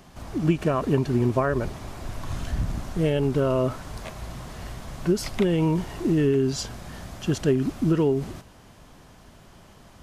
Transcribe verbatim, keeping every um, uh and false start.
leak out into the environment. And uh, this thing is just a little